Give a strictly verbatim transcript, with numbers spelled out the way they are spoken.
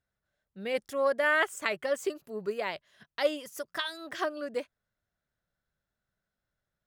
ꯃꯦꯇ꯭ꯔꯣꯗ ꯁꯥꯏꯀꯜꯁꯤꯡ ꯄꯨꯕ ꯌꯥꯏ꯫ ꯑꯩ ꯁꯨꯛꯈꯪ ꯈꯪꯂꯨꯗꯦ꯫